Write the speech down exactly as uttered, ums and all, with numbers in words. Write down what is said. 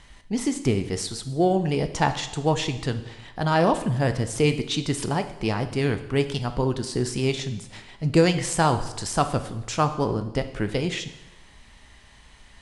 Missus Davis was warmly attached to Washington, and I often heard her say that she disliked the idea of breaking up old associations and going south to suffer from trouble and deprivation.